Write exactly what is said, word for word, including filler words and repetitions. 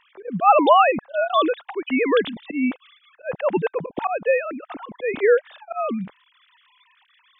Bottom line, uh, on this quickie emergency uh, double dip of a pod day, I'll, I'll say here. Um,